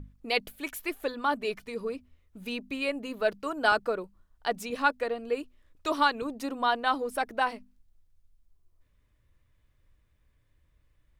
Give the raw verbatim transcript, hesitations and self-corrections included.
Netflix 'ਤੇ ਫ਼ਿਲਮਾਂ ਦੇਖਦੇ ਹੋਏ ਵੀ ਪੀ ਐੱਨ ਦੀ ਵਰਤੋਂ ਨਾ ਕਰੋ। ਅਜਿਹਾ ਕਰਨ ਲਈ ਤੁਹਾਨੂੰ ਜੁਰਮਾਨਾ ਹੋ ਸਕਦਾ ਹੈ।